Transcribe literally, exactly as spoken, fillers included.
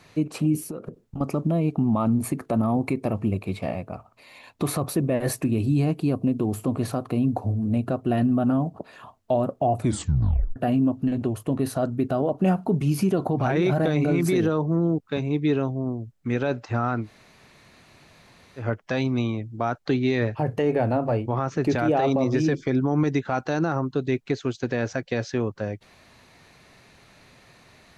ये चीज मतलब ना एक मानसिक तनाव की तरफ लेके जाएगा। तो सबसे बेस्ट यही है कि अपने दोस्तों के साथ कहीं घूमने का प्लान बनाओ, और ऑफिस टाइम अपने दोस्तों के साथ बिताओ, अपने आप को बिजी रखो भाई भाई हर एंगल कहीं भी से। रहूं, कहीं भी रहूं, मेरा ध्यान हटता ही नहीं है। बात तो ये है, हटेगा ना भाई, वहां से क्योंकि जाता ही आप नहीं। अभी, जैसे फिल्मों में दिखाता है ना, हम तो देख के सोचते थे ऐसा कैसे होता है।